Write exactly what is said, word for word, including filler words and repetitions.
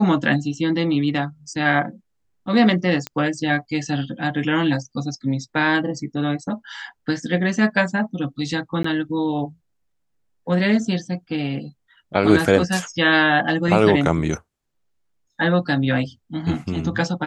como transición de mi vida. O sea, obviamente después, ya que se ar- arreglaron las cosas con mis padres y todo eso, pues regresé a casa, pero pues ya con algo, podría decirse que Algo con las diferente, cosas ya algo algo diferente, cambió. algo cambió ahí. Ujú. En tu Ujú. caso